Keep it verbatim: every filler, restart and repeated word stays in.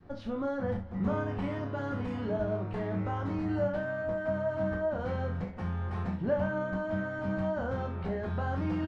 Much for money, money can't buy me love, can't buy me love. Love can't buy me love.